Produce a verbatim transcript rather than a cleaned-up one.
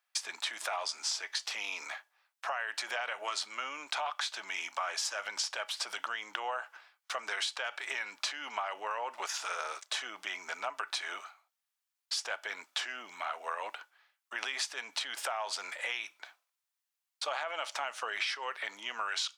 in two thousand sixteen. Prior to that, it was Moon Talks to Me by Seven Steps to the Green Door, from their Step Into My World, with the two being the number two. Step Into My World, released in two thousand eight. So I have enough time for a short and humorous